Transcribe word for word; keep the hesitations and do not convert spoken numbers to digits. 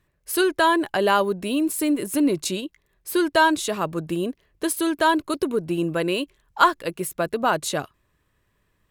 سُلطان علاؤالدین سٕنٛدۍ زٕ نیٚچِوۍ، سُلطان شہاب الدین تہٕ سُلطان قطب الدین بنے اکھ أکِس پتہٕ بادشاہ۔